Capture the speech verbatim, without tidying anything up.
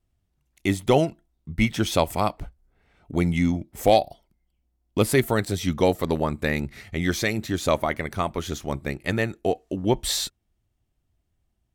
is don't beat yourself up when you fall. Let's say, for instance, you go for the one thing and you're saying to yourself, I can accomplish this one thing. And then, oh, whoops,